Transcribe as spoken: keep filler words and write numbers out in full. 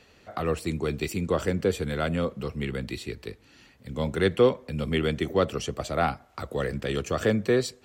a los cincuenta y cinco agentes en el año dos mil veintisiete. En concreto, en dos mil veinticuatro se pasará a cuarenta y ocho agentes